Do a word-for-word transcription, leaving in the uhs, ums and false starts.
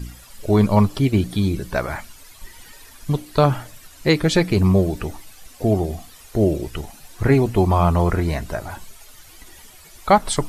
kuin on kivi kiiltävä. Mutta eikö sekin muutu, kulu, puutu, riutumaan on rientävä. Katso